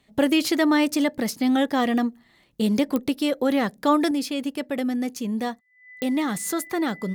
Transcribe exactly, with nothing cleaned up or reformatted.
അപ്രതീക്ഷിതമായ ചില പ്രശ്നങ്ങൾ കാരണം എൻറെ കുട്ടിക്ക് ഒരു അക്കൗണ്ട് നിഷേധിക്കപ്പെടുമെന്ന ചിന്ത എന്നെ അസ്വസ്ഥനാക്കുന്നു.